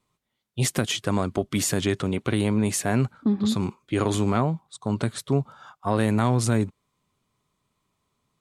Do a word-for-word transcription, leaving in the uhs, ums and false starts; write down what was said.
Nestačí tam len popísať, že je to nepríjemný sen, mm-hmm. to som vyrozumel z kontextu, ale je naozaj